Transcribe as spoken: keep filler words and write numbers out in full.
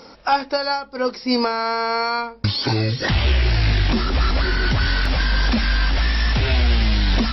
Hasta la próxima.